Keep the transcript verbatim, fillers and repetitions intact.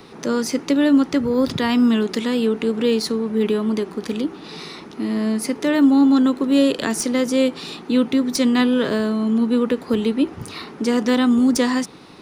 तो सेतेबेले मते बहुत टाइम मिलूला यूट्यूब रे सब वीडियो मु देखुली सेतेबेले मो मन को भी आसिला जे यूट्यूब चैनल मु भी गोटे खोलिबी जहाँ द्वारा मु जहाँ